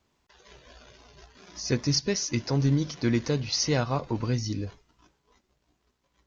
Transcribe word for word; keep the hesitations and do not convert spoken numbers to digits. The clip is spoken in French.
Cette espèce est endémique de l'État du Ceará au Brésil.